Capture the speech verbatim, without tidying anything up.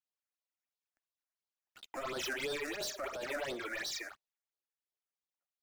La majoria d'elles pertanyen a Indonèsia.